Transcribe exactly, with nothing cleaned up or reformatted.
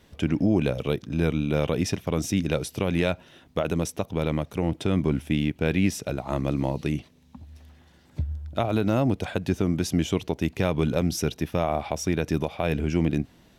الأولى للرئيس الفرنسي إلى أستراليا بعدما استقبل ماكرون تيرنبول في باريس العام الماضي. أعلن متحدث باسم شرطة كابول أمس ارتفاع حصيلة ضحايا الهجوم